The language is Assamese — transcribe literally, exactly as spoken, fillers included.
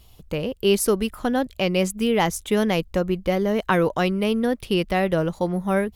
তে এই ছবিখনত এন এছ ডি ৰাষ্ট্ৰীয় নাট্য বিদ্যালয় আৰু অন্যান্য থিয়েটাৰ দলসমূহৰ